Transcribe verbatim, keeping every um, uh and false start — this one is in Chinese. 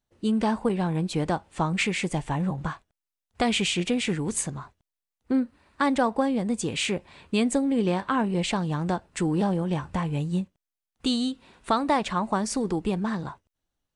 应该会让人觉得房市是在繁荣吧。但是实真是如此吗？嗯，按照官员的解释，年增率连二月上扬的主要有两大原因。第一，房贷偿还速度变慢了。